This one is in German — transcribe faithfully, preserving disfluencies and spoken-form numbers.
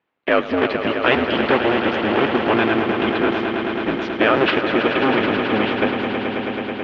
Er sollte die Eingliederung des neu gewonnenen Gebietes ins bernische Territorium durchsetzen.